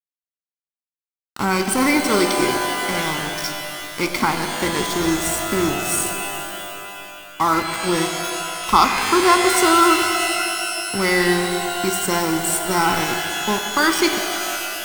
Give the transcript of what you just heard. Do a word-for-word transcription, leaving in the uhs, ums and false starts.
Because uh, I think it's really cute, and it kind of finishes his arc with Puck for the episode, where he says that, well, first he